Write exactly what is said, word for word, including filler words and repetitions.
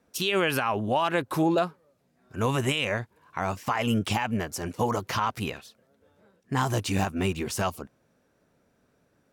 Here is our water cooler, and over there are our filing cabinets and photocopiers. Now that you have made yourself a